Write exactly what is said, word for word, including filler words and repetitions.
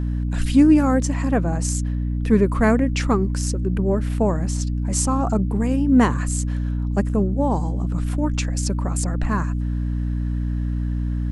A few yards ahead of us, through the crowded trunks of the dwarf forest, I saw a gray mass, like the wall of a fortress across our path.